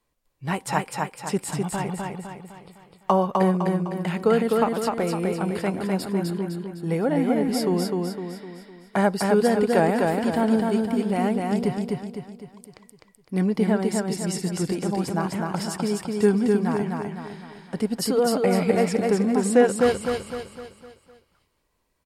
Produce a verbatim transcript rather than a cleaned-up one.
Nej tak, tak, tak til et samarbejde. Og øhm, øhm, jeg har gået lidt frem og tilbage omkring, om jeg skulle lave den her episode. Og jeg har besluttet, at det gør jeg, fordi der er noget vigtig læring i det. Nemlig det her med, at vi skal studere vores nej, og så skal vi ikke dømme det nej. Og det betyder, at jeg heller ikke skal dømme mig selv.